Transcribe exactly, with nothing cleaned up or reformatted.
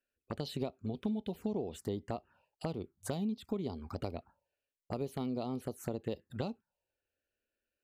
私がもともとフォローしていたある在日コリアンの方が、安倍さんが暗殺されてラ